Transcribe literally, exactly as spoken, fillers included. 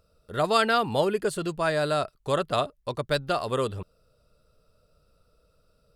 రవాణా మౌలిక సదుపాయాల కొరత ఒక పెద్ద అవరోధం.